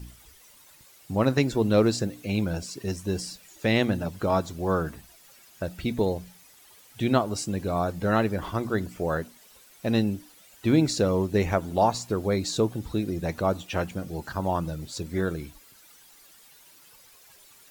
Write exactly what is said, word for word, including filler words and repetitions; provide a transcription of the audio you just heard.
One of the things we'll notice in Amos is this famine of God's word, that people do not listen to God. They're not even hungering for it. And in doing so, they have lost their way so completely that God's judgment will come on them severely.